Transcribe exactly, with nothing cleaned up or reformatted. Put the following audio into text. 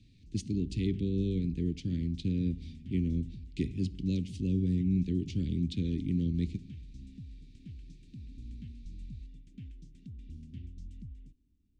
this little table, and they were trying to, you know, get his blood flowing. They were trying to, you know, make it